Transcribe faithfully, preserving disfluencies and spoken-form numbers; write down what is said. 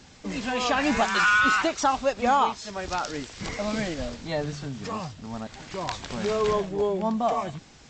He's very shiny, but he sticks half up your arse. My batteries. Oh, really though? Yeah, this one's yours. The one I. Whoa, whoa, whoa. One bar.